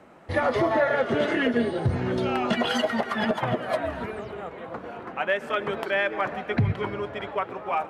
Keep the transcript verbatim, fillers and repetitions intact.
Adesso al mio tre, partite con due minuti di quattro quarti.